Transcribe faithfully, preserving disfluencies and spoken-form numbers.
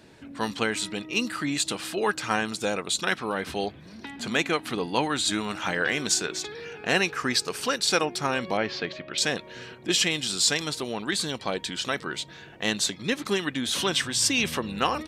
Prone players has been increased to four times that of a sniper rifle to make up for the lower zoom and higher aim assist, and increased the flint settle time by sixty percent. This change is the same as the one recently applied to snipers, and significantly reduced flints received from non